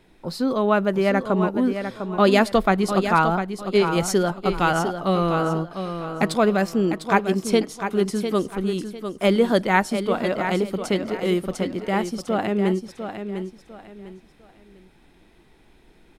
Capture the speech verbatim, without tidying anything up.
Og syd over, hvad det er, der kommer ud. Og jeg står faktisk og græder. Jeg sidder og græder. Og jeg tror, det var sådan ret intenst på det tidspunkt, fordi alle havde deres historie, og alle fortalte, øh, fortalte deres historie. Men